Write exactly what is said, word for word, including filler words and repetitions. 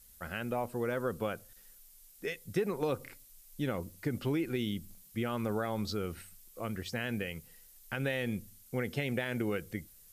a handoff or whatever, but it didn't look, you know, completely beyond the realms of understanding. And then when it came down to it, the